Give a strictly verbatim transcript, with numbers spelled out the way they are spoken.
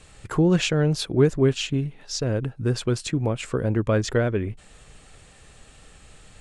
The cool assurance with which she said this was too much for Enderby's gravity.